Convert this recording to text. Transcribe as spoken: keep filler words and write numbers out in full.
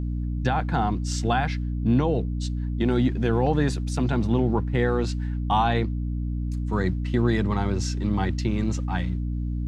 dot com slash Knowles. You know, you, there are all these sometimes little repairs. I, for a period when I was in my teens, I